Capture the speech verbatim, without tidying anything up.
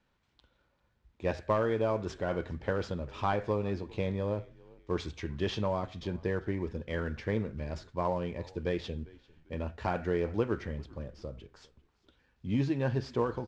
Gaspari et al. Describe a comparison of high-flow nasal cannula versus traditional oxygen therapy with an air entrainment mask following extubation in a cadre of liver transplant subjects. Using a historical